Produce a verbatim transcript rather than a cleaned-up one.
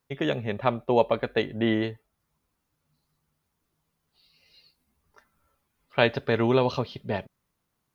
นี่ก็ยังเห็นทำตัวปกติดีใครจะไปรู้แล้วว่าเขาคิดแบบ